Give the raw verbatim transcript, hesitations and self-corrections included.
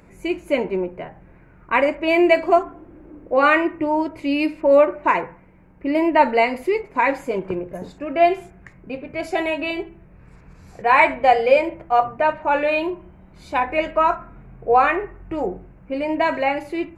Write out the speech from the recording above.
Six centimetre और ये pen देखो one two three four five fill in the blanks with five centimeters. Students, repetition again. Write the length of the following shuttlecock. one, two. Fill in the blanks with